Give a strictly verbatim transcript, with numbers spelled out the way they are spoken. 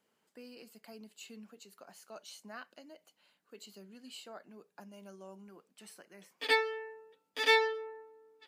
Bay is the kind of tune which has got a Scotch snap in it, which is a really short note and then a long note, just like this.